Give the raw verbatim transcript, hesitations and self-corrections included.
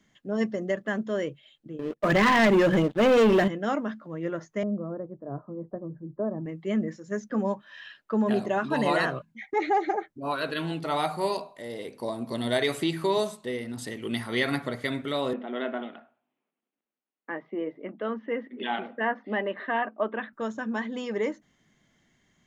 no depender tanto de, de horarios, de reglas, de normas, como yo los tengo ahora que trabajo en esta consultora, ¿me entiendes? O sea, es como, como claro, mi trabajo anhelado. Ahora, ahora tenemos un trabajo eh, con, con horarios fijos, de, no sé, lunes a viernes, por ejemplo, de tal hora a tal hora. Así es. Entonces, claro. quizás manejar otras cosas más libres,